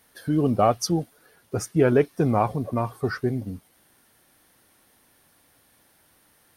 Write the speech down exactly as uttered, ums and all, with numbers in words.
führen dazu, dass Dialekte nach und nach verschwinden.